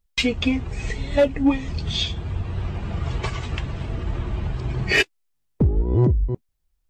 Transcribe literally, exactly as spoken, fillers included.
chicken sandwich.